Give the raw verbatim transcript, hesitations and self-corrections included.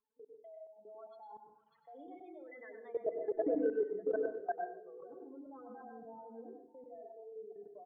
ദോശ എല്ലാത്തിൻ്റെ കൂടെ നന്നായിട്ട്